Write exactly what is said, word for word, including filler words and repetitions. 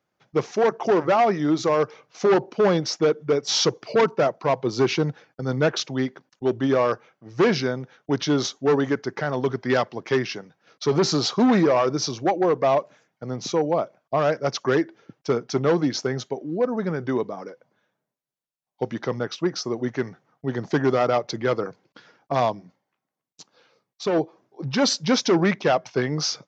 The four core values are four points that, that support that proposition, and the next week will be our vision, which is where we get to kind of look at the application. So this is who we are, this is what we're about, and then so what? All right, that's great to, to know these things, but what are we going to do about it? Hope you come next week so that we can we can figure that out together. Um, so just just to recap things,